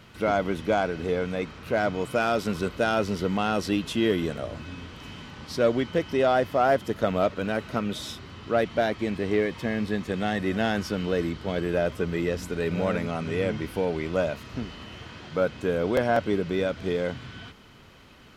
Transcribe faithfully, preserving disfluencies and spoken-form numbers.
Drivers got it here, and they travel thousands and thousands of miles each year, you know. So we picked the I five to come up, and that comes right back into here. It turns into ninety-nine, some lady pointed out to me yesterday morning on the air before we left. But uh, we're happy to be up here.